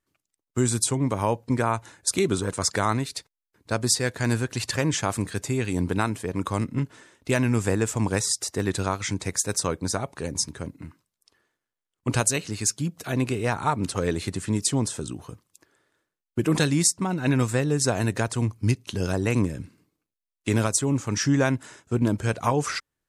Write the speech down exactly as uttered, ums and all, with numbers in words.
Böse Zungen behaupten gar, es gebe so etwas gar nicht, da bisher keine wirklich trennscharfen Kriterien benannt werden konnten, die eine Novelle vom Rest der literarischen Texterzeugnisse abgrenzen könnten. Und tatsächlich, es gibt einige eher abenteuerliche Definitionsversuche. Mitunter liest man, eine Novelle sei eine Gattung mittlerer Länge. Generationen von Schülern würden empört aufstehen